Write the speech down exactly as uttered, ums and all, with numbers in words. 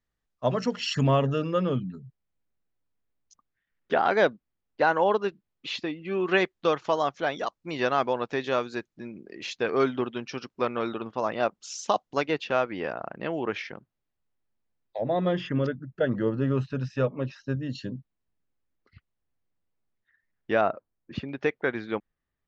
Ama çok şımardığından öldü. Ya aga, yani orada işte you raped her falan filan yapmayacaksın abi, ona tecavüz ettin, işte öldürdün, çocuklarını öldürdün falan, ya sapla geç abi, ya ne uğraşıyorsun? Tamamen şımarıklıktan gövde gösterisi yapmak istediği için Ya şimdi tekrar izliyorum.